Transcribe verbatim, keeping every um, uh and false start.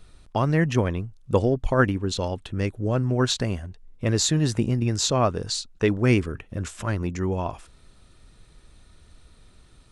On their joining, the whole party resolved to make one more stand, and as soon as the Indians saw this, they wavered and finally drew off.